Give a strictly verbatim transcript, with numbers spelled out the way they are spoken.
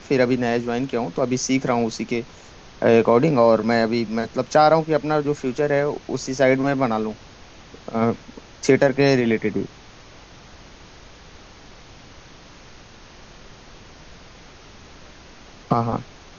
फिर अभी नया ज्वाइन किया हूँ, तो अभी सीख रहा हूँ उसी के अकॉर्डिंग। और मैं अभी मतलब चाह रहा हूँ कि अपना जो फ्यूचर है उसी साइड में बना लूँ, थिएटर के रिलेटेड ही। हाँ हाँ।